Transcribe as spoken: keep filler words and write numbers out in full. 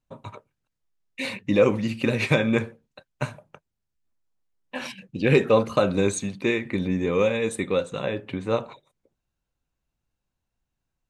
Il a oublié qu'il a eu un œuf. Tu vois, il est en train de l'insulter, que lui dire, ouais, c'est quoi ça, et tout ça.